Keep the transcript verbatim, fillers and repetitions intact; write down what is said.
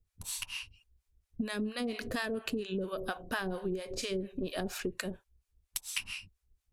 Nam Nile kato ki i lobo apar wi acel i Afrika.